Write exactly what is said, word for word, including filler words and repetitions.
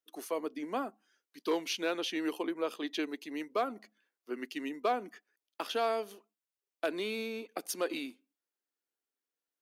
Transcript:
תקופה מדהימה, פתאום שני אנשים יכולים להחליט שהם מקימים בנק, ומקימים בנק. עכשיו, אני עצמאי,